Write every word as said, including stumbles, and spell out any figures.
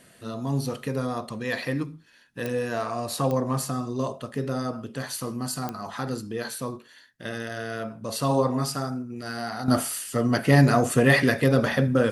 آه، منظر كده طبيعي حلو. آه، اصور مثلا لقطة كده بتحصل مثلا او حدث بيحصل. آه، بصور مثلا، آه، انا في مكان او في رحلة كده بحب